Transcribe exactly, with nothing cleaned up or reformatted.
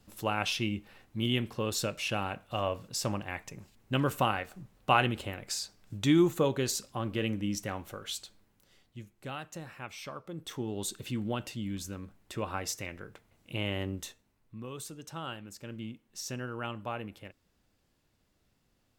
flashy, medium close-up shot of someone acting. Number five, body mechanics. Do focus on getting these down first. You've got to have sharpened tools if you want to use them to a high standard. And most of the time, it's going to be centered around body mechanics.